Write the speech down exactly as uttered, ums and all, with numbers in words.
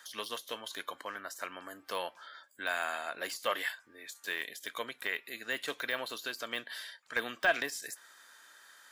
los dos tomos que componen hasta el momento la, la historia de este, este cómic, que de hecho queríamos a ustedes también preguntarles